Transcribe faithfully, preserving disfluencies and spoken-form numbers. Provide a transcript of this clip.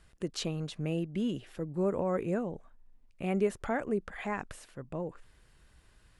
The change may be for good or ill, and is partly perhaps for both.